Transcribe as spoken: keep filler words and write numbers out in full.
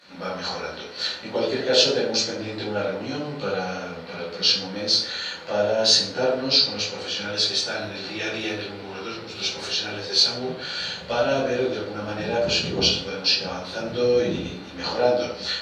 va mejorando. En cualquier caso, tenemos pendiente una reunión para, para el próximo mes para sentarnos con los profesionales que están en el día a día en el número dos, los profesionales de SAMUR, para ver de alguna manera pues, qué cosas podemos ir avanzando y, y mejorando.